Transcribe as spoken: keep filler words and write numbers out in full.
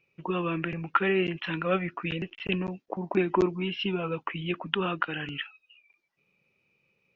rw'aba mbere mu karere nsanga babikwiye ndetse no ku rwego rw'Isi bagakwiye kuduhagararira